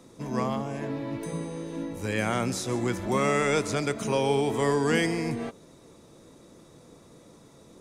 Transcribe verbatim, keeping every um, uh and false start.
rhyme. They answer with words and a clover ring.